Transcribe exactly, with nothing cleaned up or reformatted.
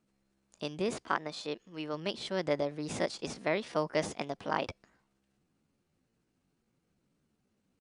In this partnership, we will make sure that the research is very focused and applied.